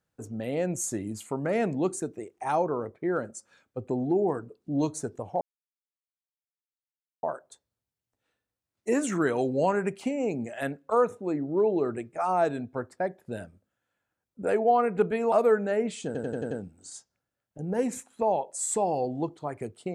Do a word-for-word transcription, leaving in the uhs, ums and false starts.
as man sees, for man looks at the outer appearance, but the Lord looks at the heart. Israel wanted a king, an earthly ruler to guide and protect them. They wanted to be like other nations, and they thought Saul looked like a king.